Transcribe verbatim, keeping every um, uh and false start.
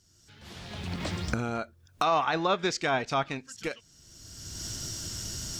Uh, oh, I love this guy talking.